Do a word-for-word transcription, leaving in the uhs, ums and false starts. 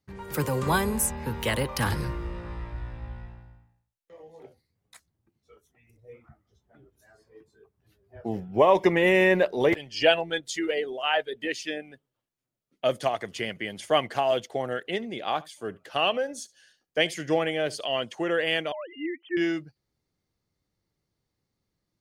For the ones who get it done. Welcome in, ladies and gentlemen, to a live edition of Talk of Champions from College Corner in the Oxford Commons. Thanks for joining us on Twitter and on YouTube.